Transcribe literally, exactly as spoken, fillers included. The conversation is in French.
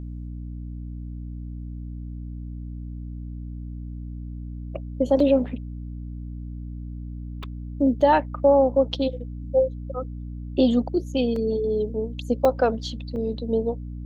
C'est ça les gens plus. D'accord, ok. Bon, et du coup, c'est c'est quoi comme type de, de maison?